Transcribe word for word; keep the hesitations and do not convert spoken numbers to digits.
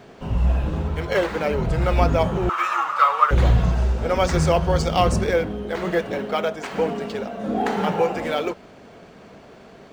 Him helping a youth, no matter who the youth or whatever. You know what I say, so a person asks for help, then we get help, because that is bounty killer. And bounty killer, look.